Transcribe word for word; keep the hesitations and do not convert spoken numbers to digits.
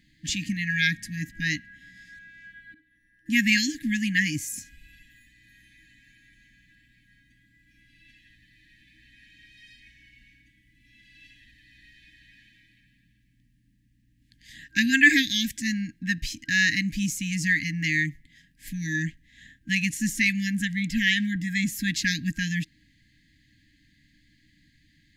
which you can interact with, but yeah, they all look really nice. I wonder how often the uh, N P Cs are in there for, like, it's the same ones every time, or do they switch out with other